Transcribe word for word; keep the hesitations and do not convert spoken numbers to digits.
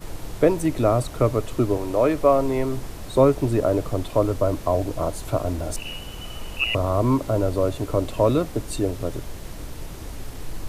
Wenn Sie Glaskörpertrübung neu wahrnehmen, sollten Sie eine Kontrolle beim Augenarzt veranlassen. Im Rahmen einer solchen Kontrolle bzw.